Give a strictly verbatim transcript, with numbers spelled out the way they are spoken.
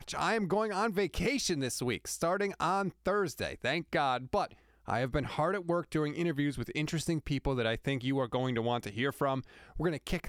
I am going on vacation this week, starting on Thursday. Thank God. But I have been hard at work doing interviews with interesting people that I think you are going to want to hear from. We're going to kick